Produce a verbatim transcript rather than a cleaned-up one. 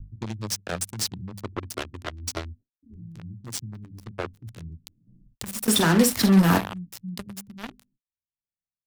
würde ich als erstes wieder zur Polizei gegangen sein. Damit sind wir nicht so weit zuständig. Das ist das Landeskriminalamt.